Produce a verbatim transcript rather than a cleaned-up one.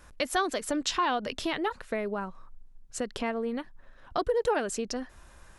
"It sounds like some child that can't knock very well," said Catalina. "Open the door, Lisita."